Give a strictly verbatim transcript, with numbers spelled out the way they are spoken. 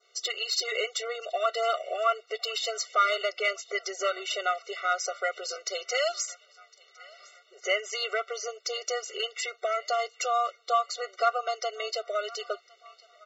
to issue interim order on petitions filed against the dissolution of the House of Representatives. Gen Z representatives in tripartite talks with government and major political